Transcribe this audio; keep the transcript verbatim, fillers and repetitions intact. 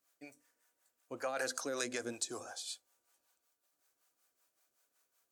what God has clearly given to us.